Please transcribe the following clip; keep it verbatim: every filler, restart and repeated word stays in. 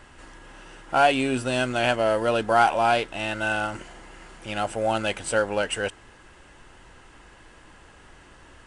I use them. They have a really bright light, and uh, you know, for one, they conserve electricity.